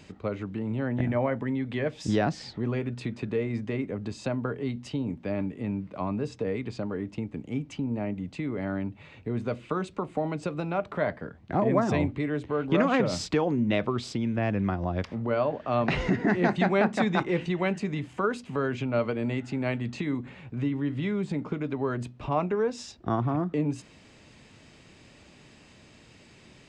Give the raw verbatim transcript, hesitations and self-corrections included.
It's a pleasure being here. And you know I bring you gifts. Yes. Related to today's date of December eighteenth. And in on this day, December eighteenth in eighteen ninety-two, Aaron, it was the first performance of the Nutcracker oh, in wow. Saint Petersburg, you Russia. You know, I've still never seen that in my life. Well, um, if you went to the if you went to the first version of it in eighteen ninety-two, the reviews included the words ponderous, uh-huh. in